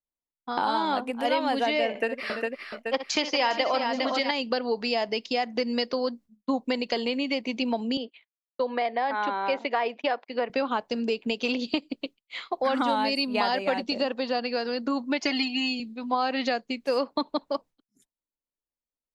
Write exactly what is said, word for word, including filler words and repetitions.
हाँ हाँ, कितना अरे मजा मुझे करते थे। अच्छे से याद है। और मुझे ना एक बार वो भी याद है कि यार दिन में तो वो धूप में निकलने नहीं देती थी मम्मी। तो मैं ना चुपके हाँ से गई थी आपके घर पे हातिम देखने के लिए। और जो हाँ, मेरी याद मार है पड़ी याद थी है। घर पे जाने के बाद, मैं धूप में चली गई, बीमार हो जाती तो।